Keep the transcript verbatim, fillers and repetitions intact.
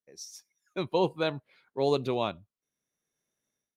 Both of them rolled into one.